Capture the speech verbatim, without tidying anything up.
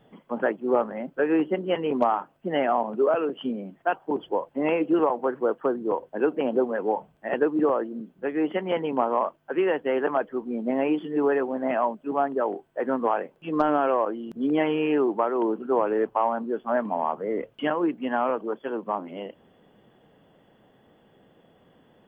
我再就话没，那个身体里嘛，现在哦，如果路线打破错，因为就说不是会破掉，都点都没过，哎，都比较那个身体里嘛说，啊，这个在他妈出品，那个医生就为了问呢，哦，主办家务那种多嘞，一般个咯，一年也有把路都多嘞，八万比较上来毛啊呗，现在为平常了做十六方面。